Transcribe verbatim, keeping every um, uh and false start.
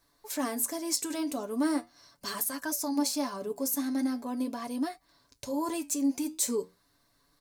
फ्रान्सका रेस्टुरेन्टहरूमा भाषाका समस्याहरूको सामना गर्ने बारेमा थोरै चिन्तित छु।